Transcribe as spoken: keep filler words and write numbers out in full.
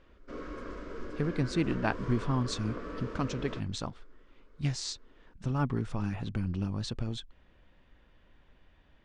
He reconsidered that brief answer and contradicted himself. Yes, the library fire has burned low, I suppose.